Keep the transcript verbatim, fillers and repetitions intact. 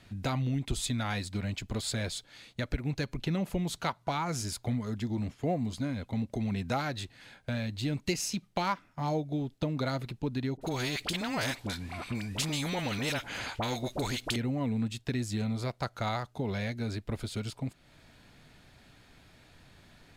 dá muitos sinais durante o processo. E a pergunta é por que não fomos capazes, como eu digo, não fomos, né, como comunidade, é, de antecipar algo tão grave que poderia ocorrer, que não é, de nenhuma maneira, algo corriqueiro um aluno de treze anos atacar colegas e professores com